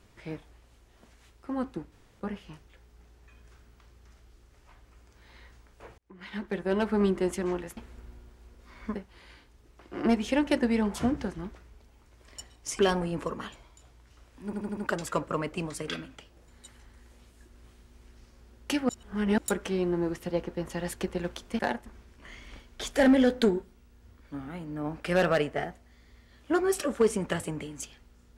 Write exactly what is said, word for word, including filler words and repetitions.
Mujer, como tú, por ejemplo. Bueno, perdón, no fue mi intención molestar. Me dijeron que anduvieron juntos, ¿no? Sí, plan muy informal. Nunca nos comprometimos seriamente. Qué bueno, Mario, porque no me gustaría que pensaras que te lo quité. ¿Quitármelo tú? Ay, no, qué barbaridad. Lo nuestro fue sin trascendencia.